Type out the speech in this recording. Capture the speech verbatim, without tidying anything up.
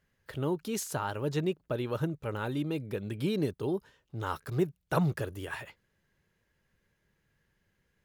लखनऊ की सार्वजनिक परिवहन प्रणाली में गंदगी ने तो नाक में दम कर दिया है।